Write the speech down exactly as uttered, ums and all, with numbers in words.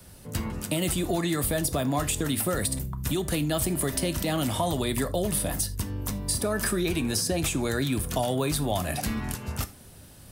And if you order your fence by March thirty-first, you'll pay nothing for takedown and haul away of your old fence. Start creating the sanctuary you've always wanted.